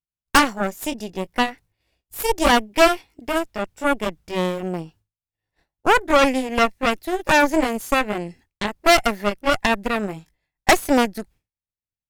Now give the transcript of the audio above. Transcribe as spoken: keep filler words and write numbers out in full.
Axɔ sidi ɖeka. Sidia ge ɖe tɔtrɔ geɖe me. Woɖoli le ƒe two thousand seven akpe eve kple adre me esime du